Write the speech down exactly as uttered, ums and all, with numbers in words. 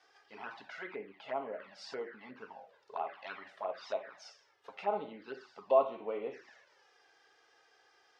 You have to trigger your camera in a certain interval, like every five seconds. For Canon users, the budget way is